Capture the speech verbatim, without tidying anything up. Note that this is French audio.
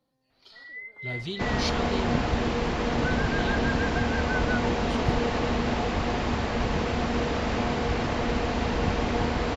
La ville de Châlais